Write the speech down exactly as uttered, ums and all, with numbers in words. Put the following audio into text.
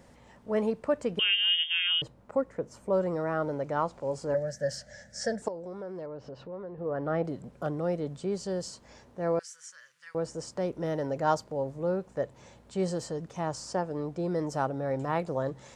When he put together portraits floating around in the Gospels, there was this sinful woman, there was this woman who anointed, anointed Jesus, there was this, there was the statement in the Gospel of Luke that Jesus had cast seven demons out of Mary Magdalene.